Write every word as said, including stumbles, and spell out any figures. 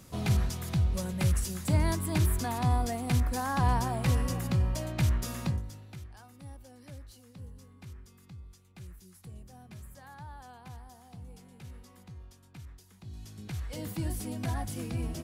What makes you dance and smile and cry? I'll never hurt you if you stay by my side. If you see my tears